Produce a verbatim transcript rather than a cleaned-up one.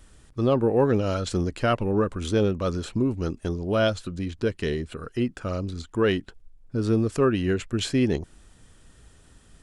The number organized and the capital represented by this movement in the last of these decades are eight times as great as in the thirty years preceding.